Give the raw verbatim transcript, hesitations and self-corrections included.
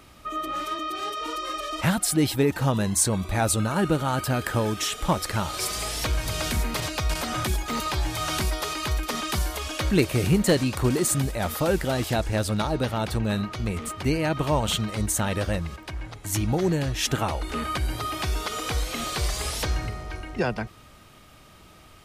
Herzlich willkommen zum Personalberater Coach Podcast. Blicke hinter die Kulissen erfolgreicher Personalberatungen mit der Brancheninsiderin Simone Straub. Ja, danke.